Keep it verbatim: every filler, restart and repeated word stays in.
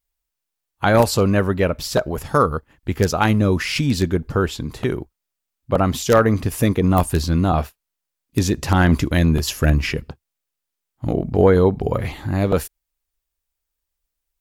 I also never get upset with her because I know she's a good person too. But I'm starting to think enough is enough. Is it time to end this friendship? Oh boy, oh boy. I have a